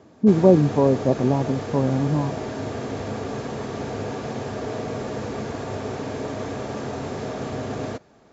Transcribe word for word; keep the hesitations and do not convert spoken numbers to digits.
He's waiting for us at the laboratory anyhow.